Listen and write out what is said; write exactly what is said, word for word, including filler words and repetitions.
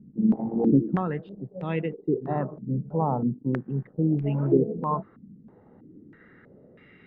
The college decided to abandon their plan for increasing their staff.